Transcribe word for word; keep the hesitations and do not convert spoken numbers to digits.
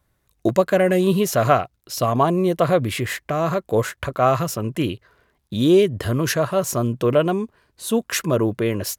उपकरणैः सह सामान्यतः विशिष्टाः कोष्ठकाः सन्ति ये धनुषः सन्तुलनं सूक्ष्मरूपेण